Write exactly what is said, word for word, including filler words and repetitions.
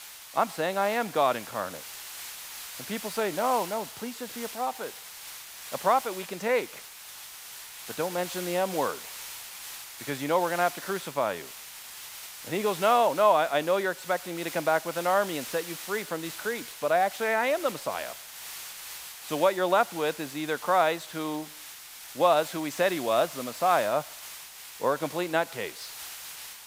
I'm saying I am God incarnate. And people say, no, no, please just be a prophet. A prophet we can take. But don't mention the M word, because you know we're going to have to crucify you. And he goes, no, no, I, I know you're expecting me to come back with an army and set you free from these creeps, but I actually, I am the Messiah. So what you're left with is either Christ, who was who he said he was, the Messiah, or a complete nutcase.